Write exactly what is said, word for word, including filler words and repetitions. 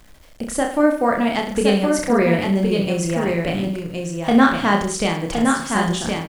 Except for a fortnight at the beginning of his career in the new Asiatic Bank, had not had to stand the test of sunshine.